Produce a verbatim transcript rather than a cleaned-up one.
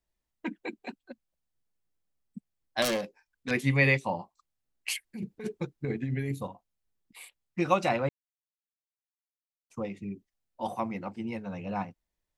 เออโดยที่ไม่ได้ขอโดยที่ไม่ได้ขอคือเข้าใจว่าช่วยคือออกความเห็น opinion อะไรก็ได้